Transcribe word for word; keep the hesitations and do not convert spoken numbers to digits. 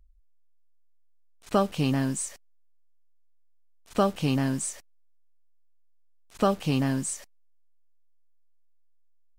Volcanoes. Volcanoes. Volcanoes.